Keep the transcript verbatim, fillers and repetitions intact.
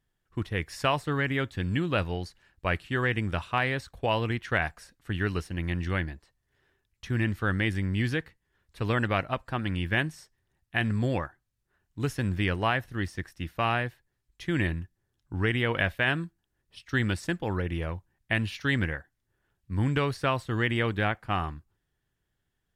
who takes salsa radio to new levels by curating the highest quality tracks for your listening enjoyment. Tune in for amazing music, to learn about upcoming events, and more. Listen via Live three sixty-five, TuneIn, Radio F M, Stream a Simple Radio, and Streameter. mundo salsa radio dot com.